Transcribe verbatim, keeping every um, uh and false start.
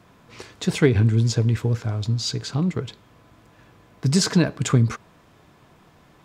to three hundred seventy-four thousand six hundred. The disconnect between